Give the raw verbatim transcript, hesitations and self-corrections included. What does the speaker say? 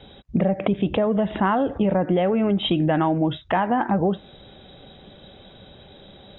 Rectifiqueu de sal i ratlleu-hi un xic de nou moscada a gust.